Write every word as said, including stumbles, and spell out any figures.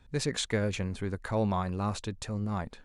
This excursion through the coal mine lasted till night.